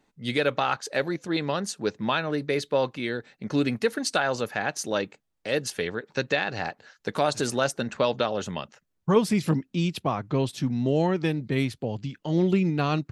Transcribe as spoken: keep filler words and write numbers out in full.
You get a box every three months with minor league baseball gear, including different styles of hats like Ed's favorite, the dad hat. The cost is less than twelve dollars a month. Proceeds from each box goes to More Than Baseball, the only non